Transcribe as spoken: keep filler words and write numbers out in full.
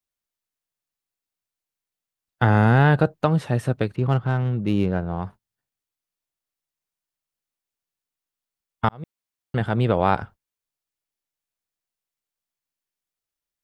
อ่าก็ต้องใช้สเปคที่ค่อนข้างดีกันเนาะอ๋อมีไหมครับมีแบบว่า